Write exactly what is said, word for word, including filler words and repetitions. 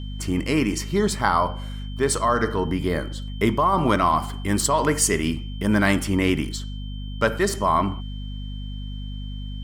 nineteen eighties. Here's how this article begins. A bomb went off in Salt Lake City in the nineteen eighties, but this bomb